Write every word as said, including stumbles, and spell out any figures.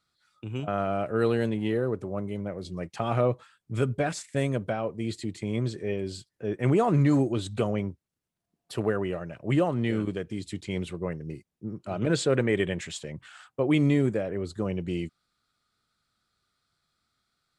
mm-hmm. uh, earlier in the year with the one game that was in Lake Tahoe. The best thing about these two teams is, and we all knew it was going to where we are now. We all knew yeah. that these two teams were going to meet. Uh, mm-hmm. Minnesota made it interesting, but we knew that it was going to be